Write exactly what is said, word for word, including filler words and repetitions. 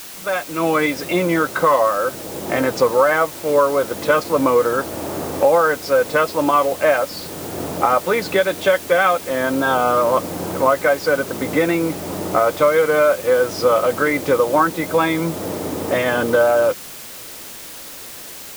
That noise in your car, and it's a RAV four with a Tesla motor, or it's a Tesla Model S, uh, please get it checked out. And uh, like I said at the beginning, uh, Toyota has uh, agreed to the warranty claim, and uh,